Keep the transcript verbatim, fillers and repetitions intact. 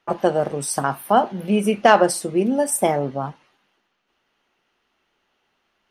Horta de Russafa visitava sovint la selva.